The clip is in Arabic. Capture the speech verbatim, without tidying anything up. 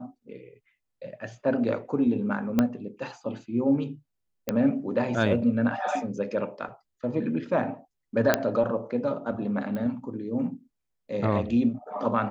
استرجع كل المعلومات اللي بتحصل في يومي، تمام، وده هيساعدني أيوة. ان انا احسن الذاكره بتاعتي. فبالفعل بدات اجرب كده قبل ما انام كل يوم. أوه. اجيب طبعا